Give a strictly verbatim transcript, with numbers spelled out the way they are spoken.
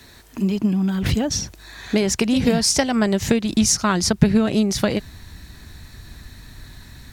nitten halvfjerds. Men jeg skal lige høre, selvom man er født i Israel, så behøver ens forældre